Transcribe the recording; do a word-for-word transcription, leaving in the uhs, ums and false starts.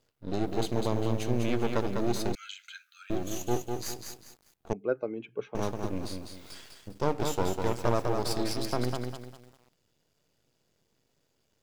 Leio aproximadamente um livro a cada duas semanas. Eu sou completamente apaixonado por isso. Então, pessoal, eu quero falar para vocês justamente